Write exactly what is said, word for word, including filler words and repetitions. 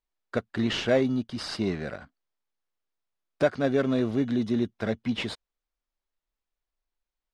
как лишайники севера. Так, наверное, выглядели тропические